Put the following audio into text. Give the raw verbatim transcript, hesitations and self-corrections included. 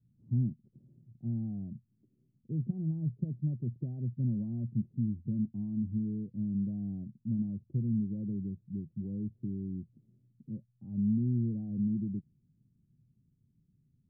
hunt. Uh, it was kind of nice catching up with Scott. It's been a while since he's been on here, and uh, when I was putting together this, this W O series, I knew that I needed to